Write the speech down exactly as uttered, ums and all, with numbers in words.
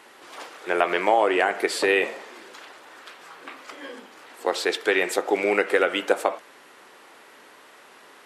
nella memoria, anche se forse è esperienza comune che la vita fa